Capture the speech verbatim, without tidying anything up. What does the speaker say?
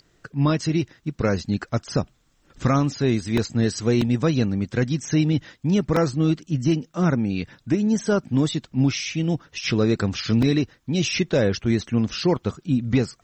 матери и праздник отца. Франция, известная своими военными традициями, не празднует и День армии, да и не соотносит мужчину с человеком в шинели, не считая, что если он в шортах и без